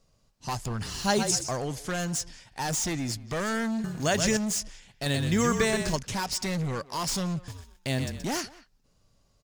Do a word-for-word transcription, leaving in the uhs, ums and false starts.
Hawthorne Heights, our old friends, As Cities Burn, Legends, and a newer band called Capstan, who are awesome. And yeah,